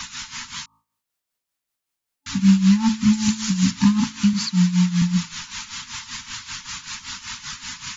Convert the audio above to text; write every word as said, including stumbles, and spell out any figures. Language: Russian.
Приятный тебя измены.